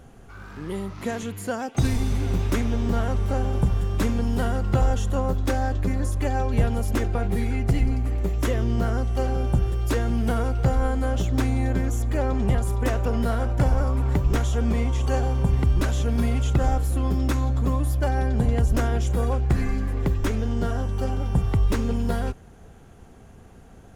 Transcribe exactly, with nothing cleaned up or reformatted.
Мне кажется, ты именно та, именно та, что так искал я. Нас не победит темнота, темнота. Наш мир из камня спрятана там. Наша мечта, наша мечта в сундук хрустальный. Я знаю, что ты именно та, именно